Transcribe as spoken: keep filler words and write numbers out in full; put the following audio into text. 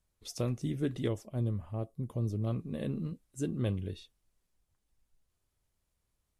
Substantive, die auf einem harten Konsonanten enden, sind männlich.